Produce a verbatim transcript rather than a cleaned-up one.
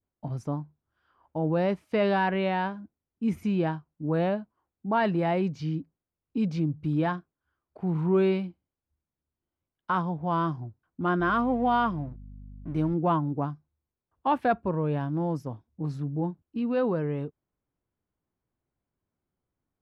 ọzọ, o wee fegharịa isi ya wee gbalịa iji iji mpi ya kụrue ahụhụ ahụ, mana ahụhụ ahụ dị ngwa ngwa. Ọ fepụrụ ya n'ụzọ ozugbo. Iwe were